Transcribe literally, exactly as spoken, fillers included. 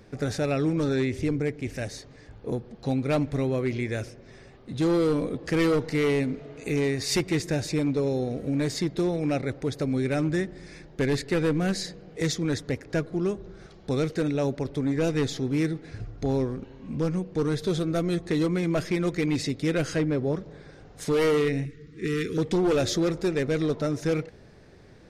Retrasar al uno de diciembre quizás, o con gran probabilidad. Yo creo que eh, sí que está siendo un éxito, una respuesta muy grande, pero es que además es un espectáculo poder tener la oportunidad de subir por, bueno, por estos andamios que yo me imagino que ni siquiera Jaime Bor fue eh, o tuvo la suerte de verlo tan cerca.